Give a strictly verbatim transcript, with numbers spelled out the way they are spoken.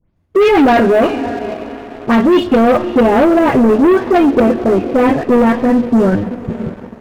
Sin embargo, ha dicho que ahora le gusta interpretar la canción.